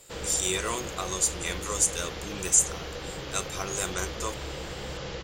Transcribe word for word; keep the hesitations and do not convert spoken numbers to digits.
Eligieron a los miembros del Bundestag, el parlamento